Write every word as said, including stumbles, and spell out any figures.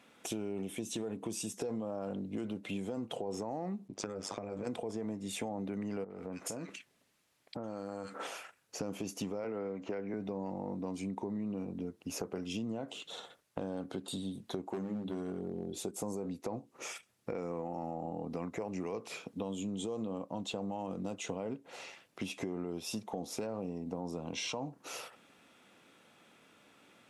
Le festival Écosystème a lieu depuis vingt-trois ans. Ça sera la vingt-troisième édition en deux mille vingt-cinq. Euh, c'est un festival qui a lieu dans, dans une commune de, qui s'appelle Gignac, une petite commune de sept cents habitants, euh, en, dans le cœur du Lot, dans une zone entièrement naturelle, puisque le site concert est dans un champ.